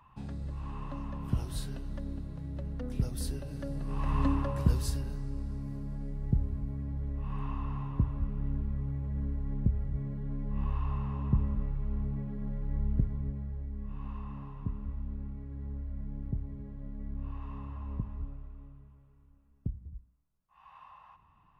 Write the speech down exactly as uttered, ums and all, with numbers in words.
Closer, closer, closer.